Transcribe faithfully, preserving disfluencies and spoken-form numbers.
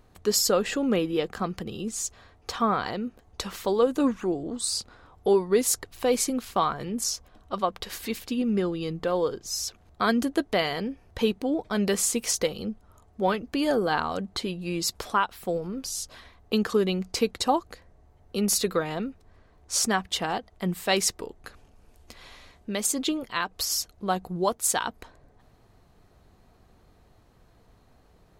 the social media companies time to follow the rules or risk facing fines of up to fifty million dollars. Under the ban, people under sixteen won't be allowed to use platforms including TikTok, Instagram, Snapchat, and Facebook. Messaging apps like WhatsApp